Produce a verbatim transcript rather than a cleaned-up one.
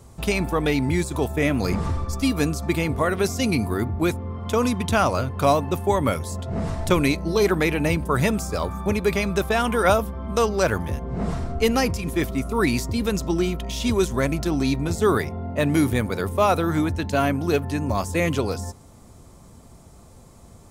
Came from a musical family, Stevens became part of a singing group with Tony Butala called The Foremost. Tony later made a name for himself when he became the founder of The Lettermen. In nineteen fifty-three, Stevens believed she was ready to leave Missouri and move in with her father, who at the time lived in Los Angeles.